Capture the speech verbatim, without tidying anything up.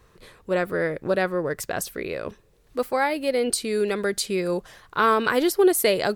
whatever whatever works best for you. Before I get into number two, um, I just want to say a